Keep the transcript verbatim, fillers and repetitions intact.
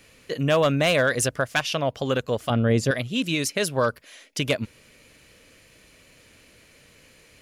Noah Mayer is a professional political fundraiser, and he views his work to get